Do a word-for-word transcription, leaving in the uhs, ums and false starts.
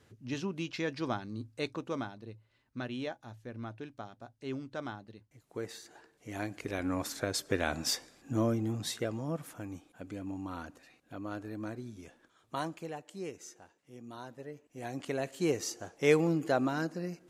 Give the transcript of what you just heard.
Gesù dice a Giovanni: ecco tua madre. Maria, ha affermato il Papa, è unta madre. E questa è anche la nostra speranza. Noi non siamo orfani, abbiamo madre, la Madre Maria. Ma anche la Chiesa è madre e anche la Chiesa è unta madre